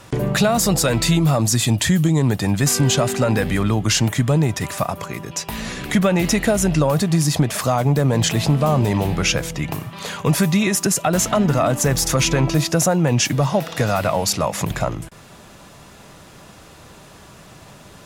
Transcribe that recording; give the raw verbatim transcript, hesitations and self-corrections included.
Klaas und sein Team haben sich in Tübingen mit den Wissenschaftlern der biologischen Kybernetik verabredet. Kybernetiker sind Leute, die sich mit Fragen der menschlichen Wahrnehmung beschäftigen. Und für die ist es alles andere als selbstverständlich, dass ein Mensch überhaupt geradeaus laufen kann.